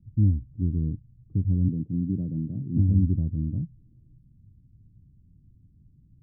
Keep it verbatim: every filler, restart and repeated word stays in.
네. 그리고 그 관련된 정비라던가 인건비라던가